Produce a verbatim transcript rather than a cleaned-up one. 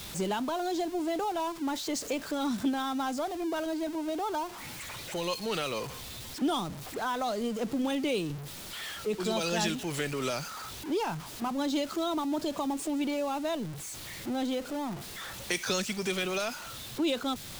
C'est là, je vais ranger pour vingt dollars. Je m'achète écran dans Amazon et puis je vais ranger pour vingt dollars. Pour l'autre monde alors? Non, alors, pour moi, le dé. Écran. Vous allez ranger pour vingt dollars? Oui, je vais ranger l'écran, je vais montrer comment faire une vidéo avec elle. Je vais ranger l'écran. Écran qui coûte vingt dollars? Oui, écran.